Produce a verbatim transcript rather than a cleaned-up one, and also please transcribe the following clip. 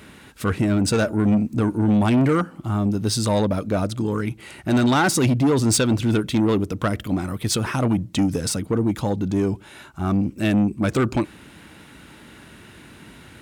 for him. And so that rem- the reminder um, that this is all about God's glory. And then lastly, he deals in seven through thirteen really with the practical matter. Okay, so how do we do this? Like, what are we called to do? Um, and my third point